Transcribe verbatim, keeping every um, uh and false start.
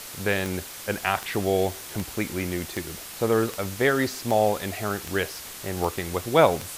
than an actual completely new tube. So there's a very small inherent risk in working with welds.